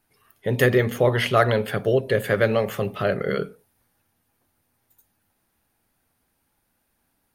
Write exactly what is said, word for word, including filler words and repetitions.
Hinter dem vorgeschlagenen Verbot der Verwendung von Palmöl.